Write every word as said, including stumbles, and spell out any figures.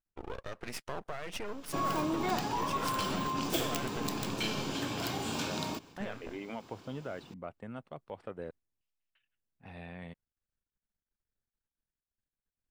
A principal parte é o salário. É, amigo, e uma oportunidade, batendo na tua porta dela. É...